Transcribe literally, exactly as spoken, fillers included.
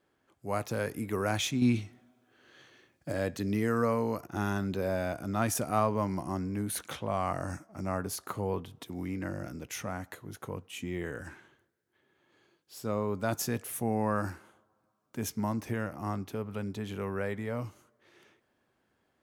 Wata Igarashi, uh, De Niro, and uh, a nice album on Noose Clar, an artist called De Wiener, and the track was called Jeer. So that's it for this month here on Dublin Digital Radio.